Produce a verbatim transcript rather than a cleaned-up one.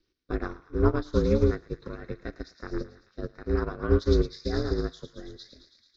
però no va assolir una titularitat estable i alternava l'onze inicial amb la suplència.